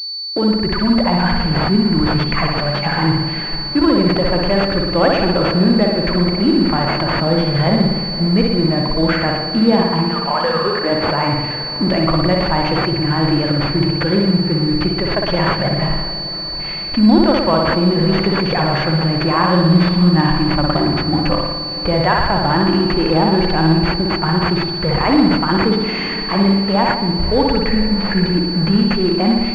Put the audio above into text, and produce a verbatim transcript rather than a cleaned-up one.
und betont einfach die Sinnlosigkeit solcher Rennen. Übrigens, der Verkehrsclub Deutschland aus Nürnberg betont ebenfalls, dass solche Rennen mitten in der Großstadt eher eine Rolle rückwärts seien und ein komplett falsches Signal wären für die dringend benötigte Verkehrswende. Die Motorsportszene richtet sich aber schon seit Jahren nicht nur nach dem Verbrennungsmotor. Der Dachverband E T R möchte am nächsten zwanzig dreiundzwanzig einen ersten Prototypen für die D T M